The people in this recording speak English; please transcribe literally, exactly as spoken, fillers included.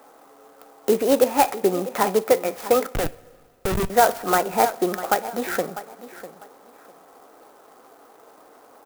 If it had been targeted at Singapore, the results might have been quite different.